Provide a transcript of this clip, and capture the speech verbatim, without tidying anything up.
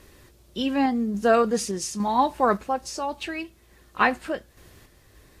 Even though this is small for a plucked sultry, I've put